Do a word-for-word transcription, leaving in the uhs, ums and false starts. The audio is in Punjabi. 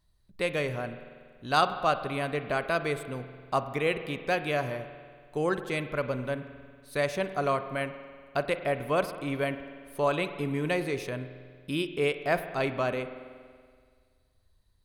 ਕੀਤੇ ਗਏ ਹਨ। ਲਾਭਪਾਤਰੀਆਂ ਦੇ ਡਾਟਾਬੇਸ ਨੂੰ ਅਪਗ੍ਰੇਡ ਕੀਤਾ ਗਿਆ ਹੈ। ਕੋਲਡ ਚੇਨ ਪ੍ਰਬੰਧਨ, ਸੈਸ਼ਨ ਅਲਾਟਮੈਂਟ ਅਤੇ adverse event following immunisation E A F I ਬਾਰੇ